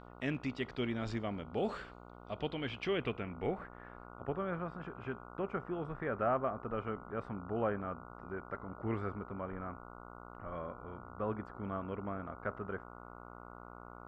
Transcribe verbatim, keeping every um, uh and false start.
entite, ktorý nazývame Boh, a potom je, že čo je to ten Boh, a potom je vlastne, že, že to, čo filozofia dáva, a teda, že ja som bol aj na takom kurze, sme to mali na uh, v Belgicku, na, normálne na katedre